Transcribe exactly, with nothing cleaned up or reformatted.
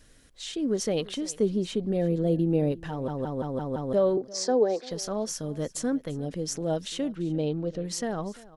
She was anxious that he should marry Lady Mary Palloy, though so anxious also that something of his love should remain with herself.